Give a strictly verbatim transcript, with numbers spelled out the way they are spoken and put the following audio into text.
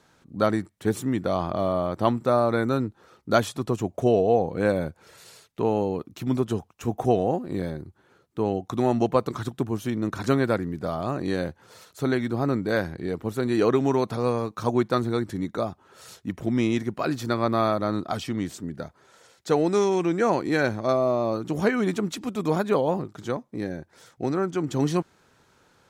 날이 됐습니다. 아, 다음 달에는 날씨도 더 좋고, 예, 또 기분도 좋, 좋고, 예, 또 그동안 못 봤던 가족도 볼 수 있는 가정의 달입니다. 예, 설레기도 하는데, 예, 벌써 이제 여름으로 다가가고 있다는 생각이 드니까 이 봄이 이렇게 빨리 지나가나라는 아쉬움이 있습니다. 자, 오늘은요, 예, 아, 좀 화요일이 좀 찌뿌드도 하죠, 그죠? 예, 오늘은 좀 정신없.